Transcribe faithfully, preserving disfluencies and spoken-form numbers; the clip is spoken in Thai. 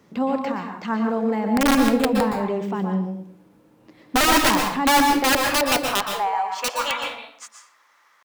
โทษค่ะทางโรงแรมไม่มีนโยบายรีฟันด์นอกจากท่านได้เข้ามาพักแล้วเช็คอิน